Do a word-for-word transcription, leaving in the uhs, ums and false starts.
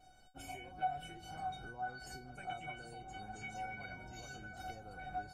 学让他学习。